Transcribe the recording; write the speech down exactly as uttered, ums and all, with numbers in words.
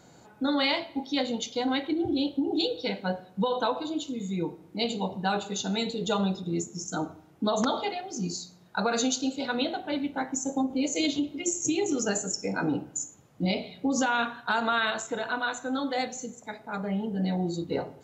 Não é o que a gente quer, não é que ninguém, ninguém quer voltar ao que a gente viveu, né, de lockdown, de fechamento, de aumento de restrição. Nós não queremos isso. Agora, a gente tem ferramenta para evitar que isso aconteça e a gente precisa usar essas ferramentas, né? Usar a máscara, a máscara não deve ser descartada ainda, né, o uso dela.